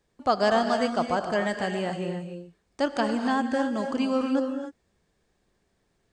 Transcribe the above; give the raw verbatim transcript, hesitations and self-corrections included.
पगारामध्ये कपात करण्यात आली आहे, तर काहींना तर नोकरीवरून